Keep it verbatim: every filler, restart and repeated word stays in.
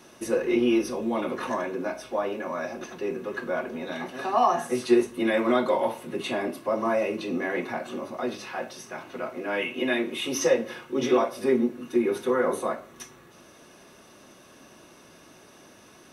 He's a, he is a one of a kind, and that's why, you know, I had to do the book about him, you know. Of course. It's just, you know, when I got offered the chance by my agent, Mary Patton, I, thought, I just had to snap it up, you know. You know, she said, would you like to do, do your story? I was like,